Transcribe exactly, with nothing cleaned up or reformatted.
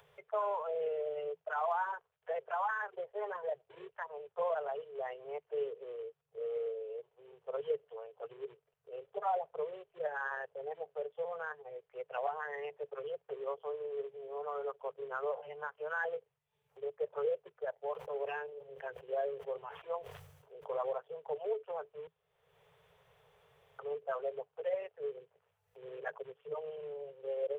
Esto eh, trabaja, trabajan decenas de activistas en toda la isla en este eh, eh, proyecto, en Colibrí. En todas las provincias tenemos personas eh, que trabajan en este proyecto. Yo soy uno de los coordinadores nacionales de este proyecto y que aporto gran cantidad de información en colaboración con muchos activistas. Hablemos tres, y la Comisión de